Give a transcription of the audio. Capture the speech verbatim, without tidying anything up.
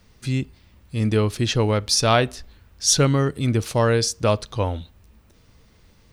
in the official website summer in the forest dot com.